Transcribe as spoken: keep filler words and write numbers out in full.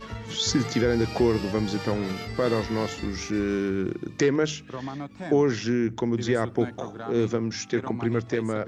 Se estiverem de acordo, vamos então para os nossos uh, temas. Hoje, como eu dizia há pouco, uh, vamos ter como primeiro tema